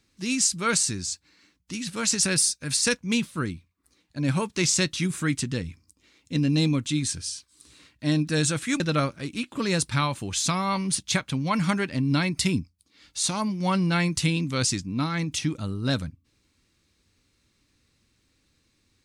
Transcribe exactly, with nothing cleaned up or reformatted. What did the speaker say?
These verses, these verses has, have set me free, and I hope they set you free today, in the name of Jesus. And there's a few that are equally as powerful. Psalms chapter one hundred nineteen. Psalm one nineteen, verses nine to eleven.